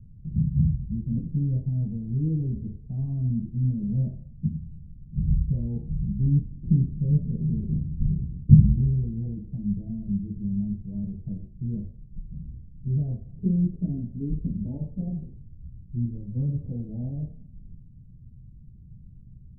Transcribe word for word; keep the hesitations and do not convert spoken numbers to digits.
You can see it has a really defined inner lip. So these two surfaces really, really come down and give you a nice water tight feel. We have two translucent bulkheads. These are vertical walls.